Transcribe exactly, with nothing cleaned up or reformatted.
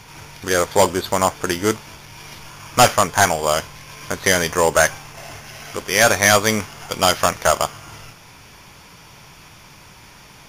Be able to flog this one off pretty good. No front panel though, that's the only drawback. Got the outer housing, but no front cover.